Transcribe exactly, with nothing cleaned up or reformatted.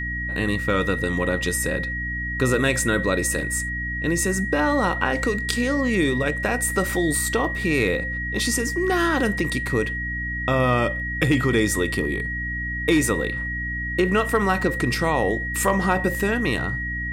any further than what I've just said, because it makes no bloody sense. And he says, Bella, I could kill you, like that's the full stop here. And she says, nah, I don't think you could. Uh, he could easily kill you. Easily. If not from lack of control, from hypothermia.